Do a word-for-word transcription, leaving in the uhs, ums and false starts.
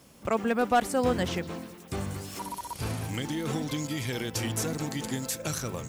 პრობლემა ბარსელონაში. Media Holding-ი ჰერეთი წარმოგიდგენთ ახალ